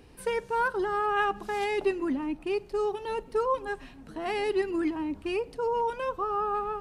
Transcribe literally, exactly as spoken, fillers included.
C'est par là, près du moulin qui tourne, tourne, près du moulin qui tournera.